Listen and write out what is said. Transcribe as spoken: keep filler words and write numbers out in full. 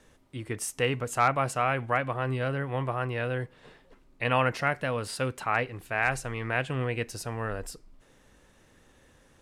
you could stay but side by side, right behind the other, one behind the other. And on a track that was so tight and fast, I mean, imagine when we get to somewhere that's